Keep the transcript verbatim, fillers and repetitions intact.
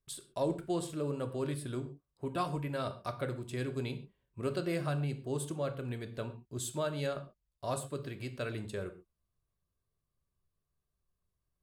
Out పోస్టులో ఉన్న పోలీసులు హుటాహుటిన అక్కడకు చేరుకుని మృతదేహాన్ని పోస్టుమార్టం నిమిత్తం ఉస్మానియా ఆసుపత్రికి తరలించారు.